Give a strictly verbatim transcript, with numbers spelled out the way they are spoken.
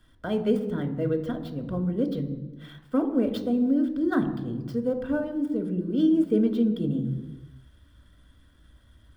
By this time they were touching upon religion, from which they moved lightly to the poems of Louise Imogen Guiney.